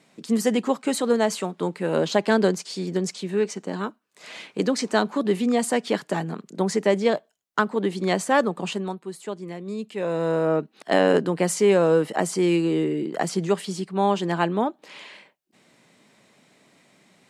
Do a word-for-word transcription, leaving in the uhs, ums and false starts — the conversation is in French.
et qui ne faisait des cours que sur donation. Donc, euh, chacun donne ce qu'il donne ce qu'il veut, et cetera. Et donc, c'était un cours de Vinyasa Kirtan. Donc, c'est-à-dire un cours de Vinyasa, donc enchaînement de postures dynamiques, euh, euh, donc assez, euh, assez, assez dur physiquement, généralement.